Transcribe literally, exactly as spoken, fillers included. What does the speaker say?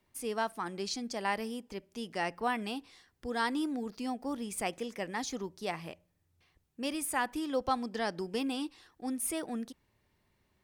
सेवा फाउंडेशन चला रही तृप्ति गायकवाड़ ने पुरानी मूर्तियों को रिसाइकिल करना शुरू किया है। मेरी साथी लोपामुद्रा दुबे ने उनसे उनकी